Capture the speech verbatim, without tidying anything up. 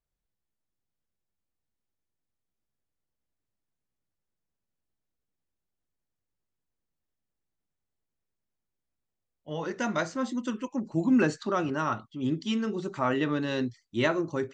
어, 일단 말씀하신 것처럼 조금 고급 레스토랑이나 좀 인기 있는 곳을 가려면은 예약은 거의